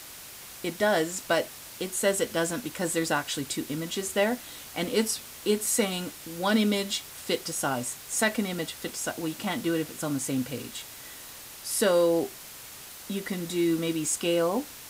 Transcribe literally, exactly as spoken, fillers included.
it does, but it says it doesn't because there's actually two images there, and it's it's saying one image fit to size, second image fit to size. Well, you can't do it if it's on the same page. So you can do maybe scale